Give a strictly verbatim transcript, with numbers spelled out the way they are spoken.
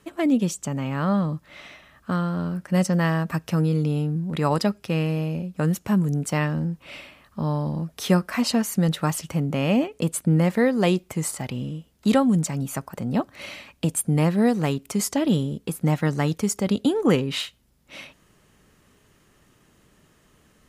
많이 계시잖아요. 어, 그나저나 박경일님, 우리 어저께 연습한 문장 어, 기억하셨으면 좋았을 텐데 It's never late to study. 이런 문장이 있었거든요. It's never late to study. It's never late to study English.